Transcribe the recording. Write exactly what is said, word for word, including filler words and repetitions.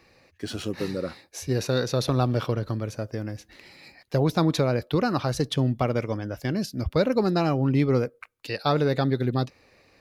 que se sorprenderá. Sí, eso, esas son las mejores conversaciones. ¿Te gusta mucho la lectura? Nos has hecho un par de recomendaciones. ¿Nos puedes recomendar algún libro de, que hable de cambio climático?